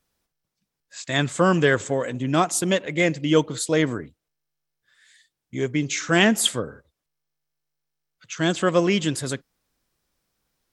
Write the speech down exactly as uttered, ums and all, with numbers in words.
Stand firm, therefore, and do not submit again to the yoke of slavery. You have been transferred. A transfer of allegiance has occurred.